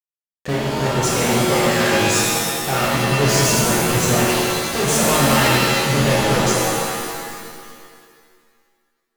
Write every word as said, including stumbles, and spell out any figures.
Like this game whereas um, this system like is like it's online, but